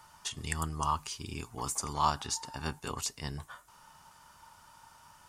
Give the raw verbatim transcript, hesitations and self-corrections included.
The neon marquee was the largest ever built in